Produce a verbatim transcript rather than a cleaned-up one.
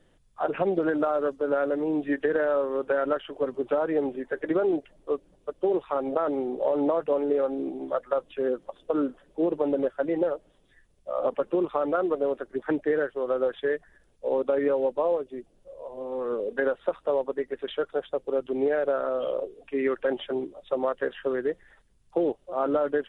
الحمدلله رب العالمین جی ډیر د الله شکر گزار یم جی تقریبا ټول خاندان او not only on مطلب چې خپل کور باندې خالي نه په ټول خاندان باندې تقریبا تیرہ شو دا شي او دا یو وبا جی ډیر سخت وبا دي کې شک نشته پوره دنیا را کې یو ټینشن سماته شوې دي خو الله ډیر